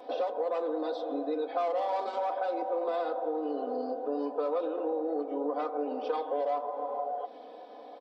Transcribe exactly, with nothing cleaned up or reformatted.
شطر المسجد الحرام وحيثما كنتم فولوا وجوهكم شطره